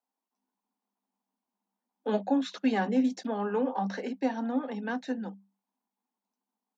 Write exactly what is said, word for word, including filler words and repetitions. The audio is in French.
On construit un évitement long entre Épernon et Maintenon.